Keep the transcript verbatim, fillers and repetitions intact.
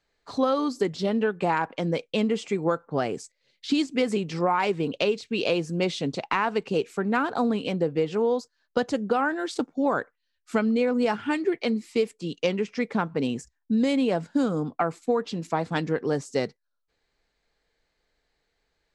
close the gender gap in the industry workplace. She's busy driving H B A's mission to advocate for not only individuals, but to garner support from nearly one hundred fifty industry companies, many of whom are Fortune five hundred listed.